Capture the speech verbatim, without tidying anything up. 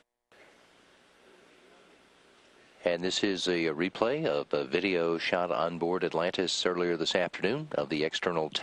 And this is a replay of a video shot on board Atlantis earlier this afternoon of the external